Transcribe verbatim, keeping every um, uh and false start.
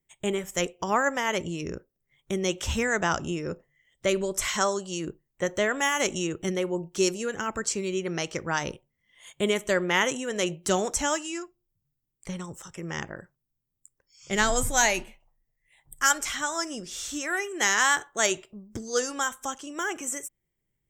And if they are mad at you and they care about you, they will tell you that they're mad at you and they will give you an opportunity to make it right. And if they're mad at you and they don't tell you, they don't fucking matter. And I was like, I'm telling you, hearing that like blew my fucking mind, because it's